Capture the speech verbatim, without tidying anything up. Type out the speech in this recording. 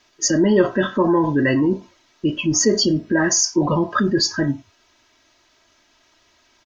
Sa meilleure performance de l'année est une septième place au Grand Prix d'Australie.